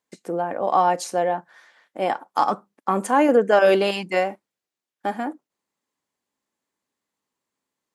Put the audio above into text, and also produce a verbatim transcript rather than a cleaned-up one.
çıktılar o ağaçlara. Eee, A Antalya'da da öyleydi. Hı hı.